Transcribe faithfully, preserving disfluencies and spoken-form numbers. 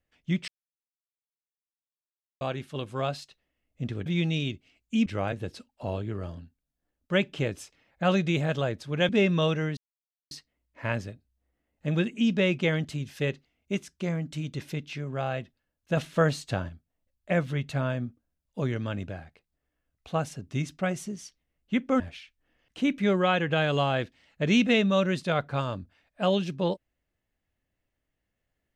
You tr- body full of rust into whatever you need. E-drive that's all your own. Brake kits, L E D headlights, whatever eBay Motors has it. And with eBay Guaranteed Fit, it's guaranteed to fit your ride the first time, every time, or your money back. Plus, at these prices, you burn cash. Keep your ride or die alive at ebay motors dot com. Eligible